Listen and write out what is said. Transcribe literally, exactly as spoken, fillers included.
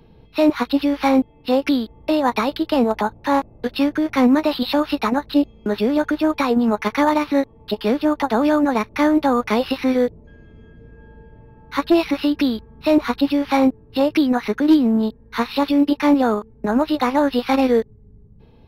せんはちじゅうさん、ジェーピー、A は大気圏を突破、宇宙空間まで飛翔した後、無重力状態にもかかわらず、地球上と同様の落下運動を開始する。はちエスシーピー、せんはちじゅうさん、ジェーピー のスクリーンに、発射準備完了、の文字が表示される。